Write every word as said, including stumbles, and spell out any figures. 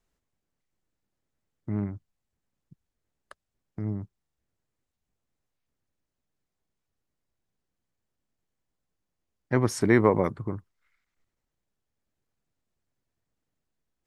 مم. مم. ايه بس ليه بقى بعد كله؟